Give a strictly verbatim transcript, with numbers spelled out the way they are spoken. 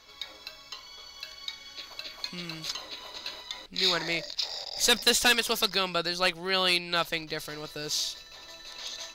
Hmm. New enemy. Except this time it's with a Goomba. There's like really nothing different with this.